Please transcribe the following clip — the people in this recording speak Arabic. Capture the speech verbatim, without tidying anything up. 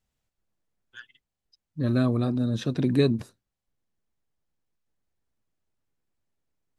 لا لا لا، ده انا شاطر جد.